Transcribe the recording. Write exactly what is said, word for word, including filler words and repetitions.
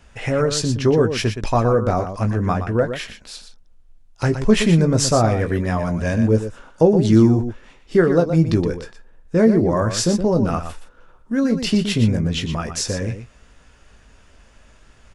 Harris and George should potter about under my directions. I pushing them aside every now and then with, "Oh, you, here, let me do it. There you are, simple enough," really teaching them, as you might say.